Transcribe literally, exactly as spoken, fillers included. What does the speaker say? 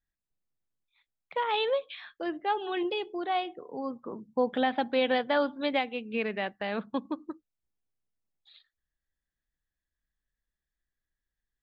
काहे में, उसका मुंडी पूरा एक वो खोखला सा पेड़ रहता है, उसमें जाके गिर जाता है वो।